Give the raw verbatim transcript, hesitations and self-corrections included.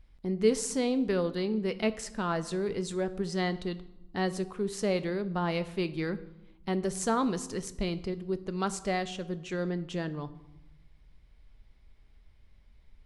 In this same building, the ex-Kaiser is represented as a crusader by a figure, and the psalmist is painted with the mustache of a German general.